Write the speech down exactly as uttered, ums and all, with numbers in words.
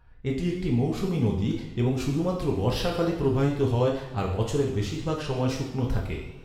এটি একটি মৌসুমী নদী এবং শুধুমাত্র বর্ষাকালে প্রবাহিত হয় আর বছরের বেশিরভাগ সময় শুকনো থাকে।